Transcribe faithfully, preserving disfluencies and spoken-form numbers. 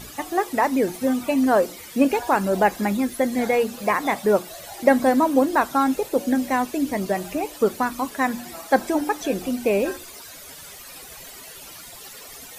Đắk Lắk đã biểu dương khen ngợi những kết quả nổi bật mà nhân dân nơi đây đã đạt được, đồng thời mong muốn bà con tiếp tục nâng cao tinh thần đoàn kết vượt qua khó khăn, tập trung phát triển kinh tế,